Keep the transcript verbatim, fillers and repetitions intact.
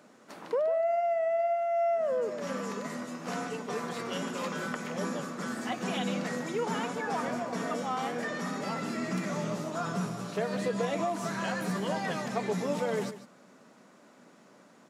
I can't either. Will you honk your horn? Come on. Care for some bagels? Absolutely. A couple blueberries.